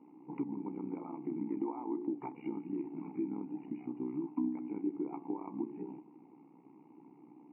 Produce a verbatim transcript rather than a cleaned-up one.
Tout le monde connaît Amdel en ville. Il doit avoir pour quatre janvier. Nous sommes en discussion toujours. quatre janvier que l'accord aboutit.